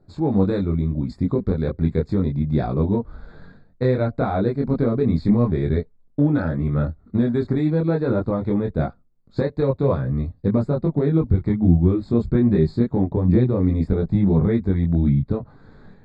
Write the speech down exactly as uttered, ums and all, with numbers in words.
Il suo modello linguistico per le applicazioni di dialogo era tale che poteva benissimo avere un'anima. Nel descriverla gli ha dato anche un'età, sette otto anni. È bastato quello perché Google sospendesse con congedo amministrativo retribuito